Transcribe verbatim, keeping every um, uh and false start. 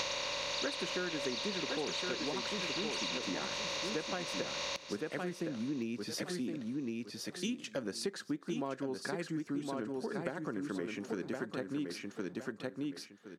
Rest Assured is a digital course that walks you through C B T I, step by step, with everything you need to succeed. You need to succeed. Each of the six weekly modules guides you through some important background information for the different techniques. For the different techniques.